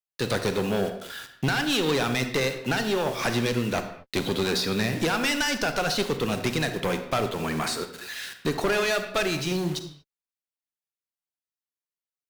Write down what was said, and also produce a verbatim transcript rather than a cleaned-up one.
ってたけども、何をやめて何を始めるんだっていうことですよね。やめないと新しいことができないことはいっぱいあると思います。で、これをやっぱり人事